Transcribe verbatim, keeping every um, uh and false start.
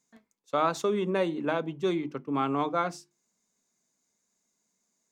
so a sowi nayi laabi joyi to tuma nogas